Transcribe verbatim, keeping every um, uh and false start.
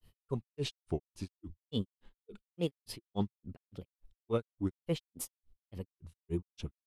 competition for to me that only those who want them badly work with efficiency never get very much of it.